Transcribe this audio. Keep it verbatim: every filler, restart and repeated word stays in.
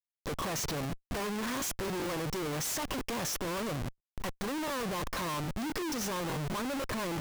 The question, the last thing you want to do is second guess the room. At Blue Nile dot com, you can design a one-of-a-kind